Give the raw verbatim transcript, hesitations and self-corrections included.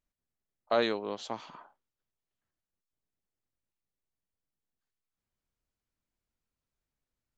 ايوه صح.